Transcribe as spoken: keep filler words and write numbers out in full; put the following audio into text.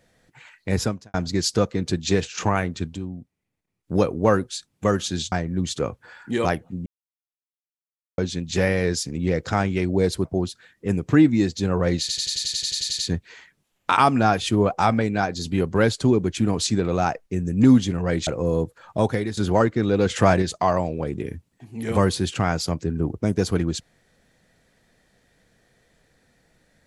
and sometimes get stuck into just trying to do what works versus trying new stuff. Yep. Like and jazz, and you had Kanye West, which was in the previous generation. I'm not sure. I may not just be abreast to it, but you don't see that a lot in the new generation of, okay, this is working, let us try this our own way then, yep. versus trying something new. I think that's what he was.